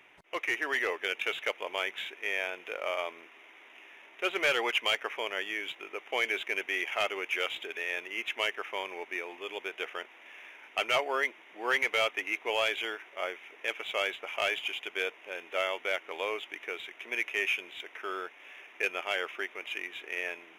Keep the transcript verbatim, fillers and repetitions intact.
Okay, here we go. We're going to test a couple of mics, and um, doesn't matter which microphone I use. The, the point is going to be how to adjust it, and each microphone will be a little bit different. I'm not worrying, worrying about the equalizer. I've emphasized the highs just a bit and dialed back the lows because the communications occur in the higher frequencies, and